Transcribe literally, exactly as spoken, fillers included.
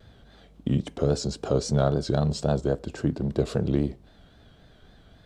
each person's personality understands they have to treat them differently.